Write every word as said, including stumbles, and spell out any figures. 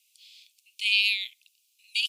they're